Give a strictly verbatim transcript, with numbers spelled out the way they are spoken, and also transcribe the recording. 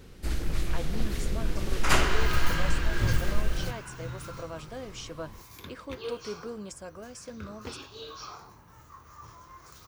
Одним взмахом руки заставил замолчать своего сопровождающего, и хоть тот и был не согласен, но